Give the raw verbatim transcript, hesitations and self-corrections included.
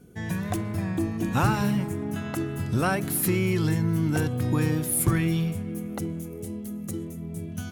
I like feeling that we're free.